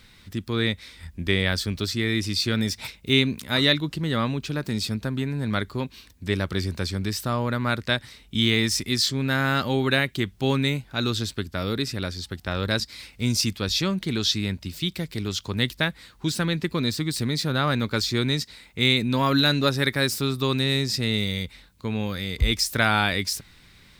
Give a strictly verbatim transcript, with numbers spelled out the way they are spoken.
tipo de, de asuntos y de decisiones. Eh, hay algo que me llama mucho la atención también en el marco de la presentación de esta obra, Marta, y es, es una obra que pone a los espectadores y a las espectadoras en situación, que los identifica, que los conecta justamente con esto que usted mencionaba, en ocasiones eh, no hablando acerca de estos dones eh, como eh, extra, extra